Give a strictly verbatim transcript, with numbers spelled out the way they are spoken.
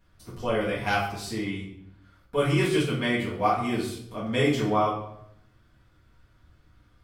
the player they have to see. But he is just a major, he is a major wild.